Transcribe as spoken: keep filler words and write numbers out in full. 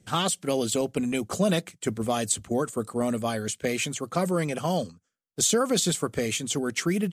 hospital has opened a new clinic to provide support for coronavirus patients recovering at home. The service is for patients who are treated